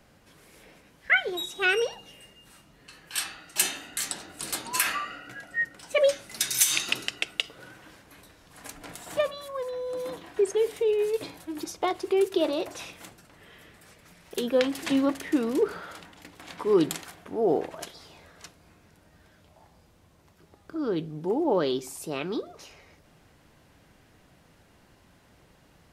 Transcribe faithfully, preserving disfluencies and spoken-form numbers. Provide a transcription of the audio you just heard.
Hi, Sammy. Sammy. Sammy, Winnie. There's no food. I'm just about to go get it. Are you going to do a poo? Good boy. Good boy, Sammy.